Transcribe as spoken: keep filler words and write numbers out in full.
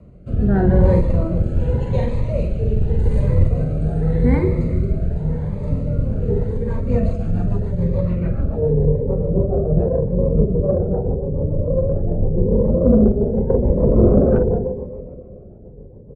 ভালো হইতো। হ্যাঁ